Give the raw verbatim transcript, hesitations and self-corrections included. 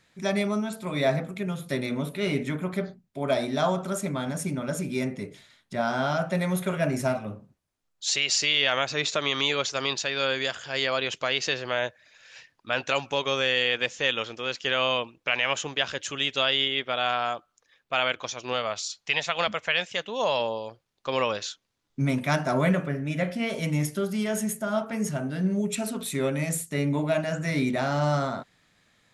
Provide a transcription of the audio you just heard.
Planeemos nuestro viaje porque nos tenemos que ir. Yo creo que por ahí la otra semana, si no la siguiente. Ya tenemos que organizarlo. Sí, sí, además he visto a mi amigo, ese también se ha ido de viaje ahí a varios países y me ha, me ha entrado un poco de, de celos, entonces quiero, planeamos un viaje chulito ahí para, para ver cosas nuevas. ¿Tienes alguna preferencia tú o cómo lo ves? Me encanta. Bueno, pues mira que en estos días he estado pensando en muchas opciones. Tengo ganas de ir a